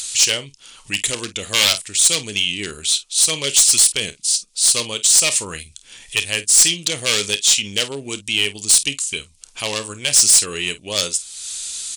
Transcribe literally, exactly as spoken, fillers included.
Shem recovered to her after so many years, so much suspense, so much suffering. It had seemed to her that she never would be able to speak them, however necessary it was.